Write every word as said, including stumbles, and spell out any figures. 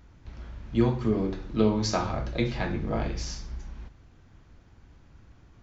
York Road, Lower Sahat and Canning Rise.